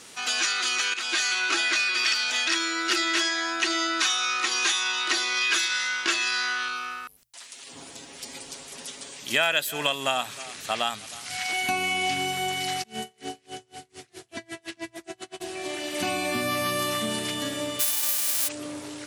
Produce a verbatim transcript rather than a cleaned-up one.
Ya Resulallah, salam.